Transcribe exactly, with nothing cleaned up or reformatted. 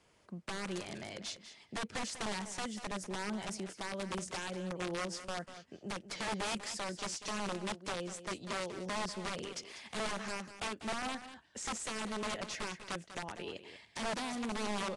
body image. They push the message that as long as you follow these guiding rules for like two weeks or just during the weekdays, that you'll lose weight and you'll have a more societally attractive body. And then when you